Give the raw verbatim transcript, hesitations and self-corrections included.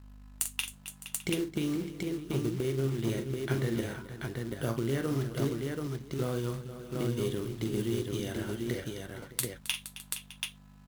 Ting ting eni bedo lyet adada dok lyeto madit loyo me bedo digiri pyera adek.